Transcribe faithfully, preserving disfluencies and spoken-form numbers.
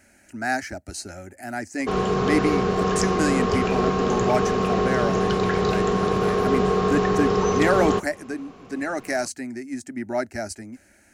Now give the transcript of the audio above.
MASH episode, and I think maybe two million people were watching Colbert on any given night. I mean, the, the narrow the, the narrow casting that used to be broadcasting